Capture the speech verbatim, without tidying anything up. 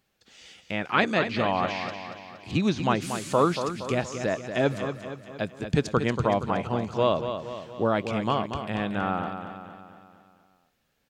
And I met Josh. He was my first guest set ever at the Pittsburgh Improv, my home club, where I came up. And uh,